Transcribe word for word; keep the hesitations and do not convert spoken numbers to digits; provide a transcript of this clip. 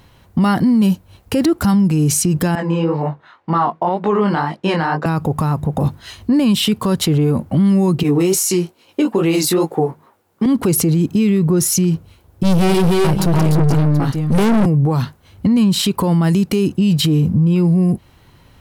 Ma nne, kedu ka m ga-esi gaa n'ihu ma ọ bụrụ na ị na-aga akụkọ akụkọ? Nne Nshịkọ chere nwa oge wee sị, ị kwuru eziokwu, m kwesịrị irigosi ihe ihe atụrụ dị mma. Lee m ugbu a. Nne Nshịkọ malite ije n'ihu